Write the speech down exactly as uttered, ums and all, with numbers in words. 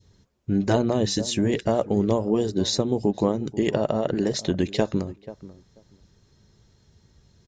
Dana est située à au nord-ouest de Samoroguan et à à l'est de Karna.